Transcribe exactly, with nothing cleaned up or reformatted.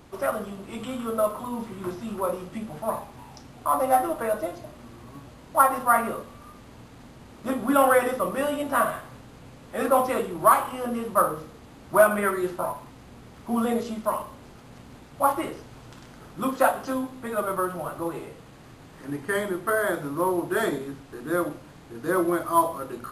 I'm telling you, it gives you enough clues for you to see where these people from. All they gotta do is pay attention. Why this right here? This, we done read this a million times. And it's gonna tell you right here in this verse where Mary is from. Who lineage she's from. Watch this. Luke chapter two, pick it up at verse one. Go ahead. And it came to pass in those days that there, that there went out a decree